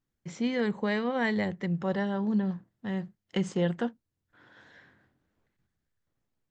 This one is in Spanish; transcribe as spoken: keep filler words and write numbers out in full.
Parecido el juego a la temporada uno, eh, ¿es cierto?